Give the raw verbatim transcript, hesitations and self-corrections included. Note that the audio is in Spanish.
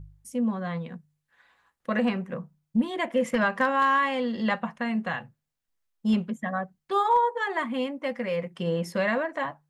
muchísimo daño. Por ejemplo, mira que se va a acabar el- la pasta dental. Y empezaba toda la gente a creer que eso era verdad